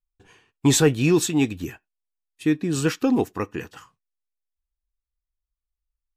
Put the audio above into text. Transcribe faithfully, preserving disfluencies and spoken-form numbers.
не садился нигде. Все это из-за штанов проклятых.